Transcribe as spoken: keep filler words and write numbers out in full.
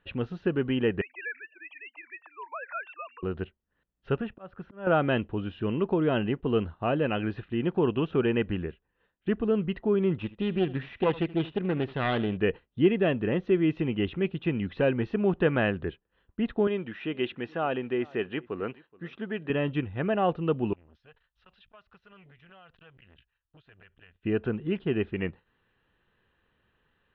çalışması sebebiyle dengelenme sürecine girmesi normal karşılanmalıdır. Satış baskısına rağmen pozisyonunu koruyan Ripple'ın halen agresifliğini koruduğu söylenebilir. Ripple'ın Bitcoin'in ciddi bir düşüş gerçekleştirmemesi halinde yeniden direnç seviyesini geçmek için yükselmesi muhtemeldir. Bitcoin'in düşüşe geçmesi halinde ise Ripple'ın güçlü bir direncin hemen altında bulunması satış baskısının gücünü artırabilir. Bu sebeple fiyatın ilk hedefinin